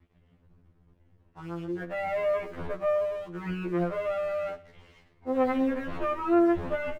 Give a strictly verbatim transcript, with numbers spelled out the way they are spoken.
On the banks of old green river, wonderful was the